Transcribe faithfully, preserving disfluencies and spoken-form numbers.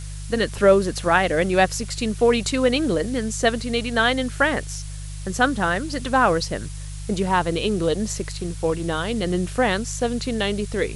Then it throws its rider in U F sixteen forty-two in England and seventeen eighty-nine in France, and sometimes it devours him, and you have in England sixteen forty-nine and in France seventeen ninety-three.